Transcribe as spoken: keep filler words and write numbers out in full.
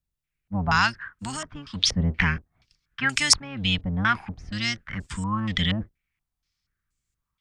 وہ باغ بہت ہی خوبصورت تھا کیونکہ اس میں بے پناہ خوبصورت پھول درخت